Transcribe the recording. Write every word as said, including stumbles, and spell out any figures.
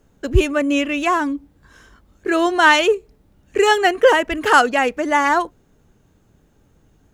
ตุพิมวันนี้หรือยังรู้ไหมเรื่องนั้นกลายเป็นข่าวใหญ่ไปแล้ว